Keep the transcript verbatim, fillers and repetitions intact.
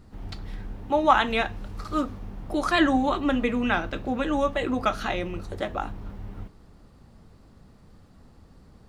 เมื่อวานเนี้ยคือกูแค่รู้ว่ามันไปดูหนังแต่กูไม่รู้ว่าไปดูกับใครมึงเข้าใจปะ